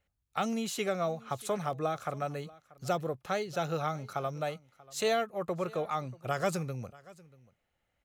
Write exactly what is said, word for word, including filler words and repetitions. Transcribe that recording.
आंनि सिगाङाव हाबसन-हाब्ला खारनानै जाब्रबथाय जाहोहां खालामनाय शेयार्ड अट'फोरखौ आं रागा जोंदोंमोन!